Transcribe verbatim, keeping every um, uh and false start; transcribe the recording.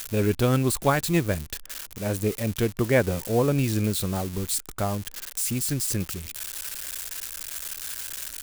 Their return was quite an event, but as they entered together, all uneasiness on Albert's account ceased instantly.